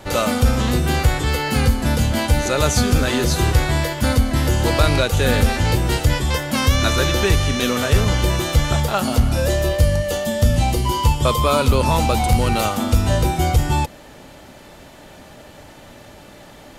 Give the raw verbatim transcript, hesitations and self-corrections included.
Zala sur na Yesu kobanga te nazali pe kimelo na yo. Papa Laurent Batumona.